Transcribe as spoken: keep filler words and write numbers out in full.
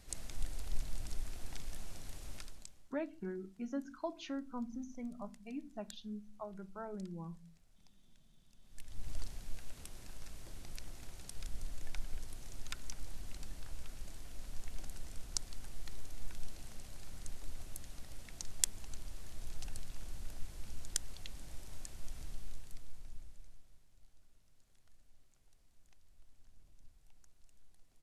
Breakthrough is a sculpture consisting of eight sections of the Berlin Wall.